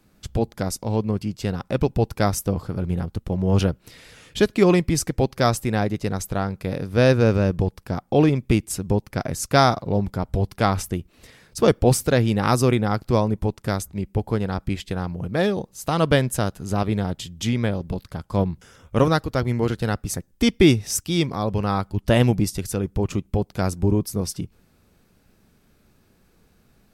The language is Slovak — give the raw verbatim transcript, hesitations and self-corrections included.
podcast ohodnotíte na Apple podcastoch, veľmi nám to pomôže. Všetky olympijské podcasty nájdete na stránke w w w bodka olympic bodka es ka lomka podcasty. Svoje postrehy, názory na aktuálny podcast mi pokojne napíšte na môj mail stanobencat zavináč gmail bodka com. Rovnako tak mi môžete napísať tipy, s kým alebo na akú tému by ste chceli počuť podcast v budúcnosti.